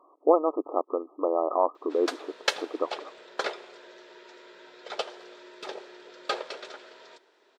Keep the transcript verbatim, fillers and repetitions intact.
Why not a chaplain, may I ask your ladyship, said the doctor.